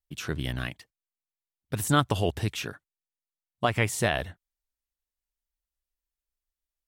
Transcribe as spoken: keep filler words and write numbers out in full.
a trivia night. But it's not the whole picture. Like I said,